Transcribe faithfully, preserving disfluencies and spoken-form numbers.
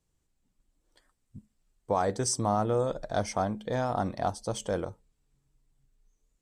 Beides Male erscheint er an erster Stelle.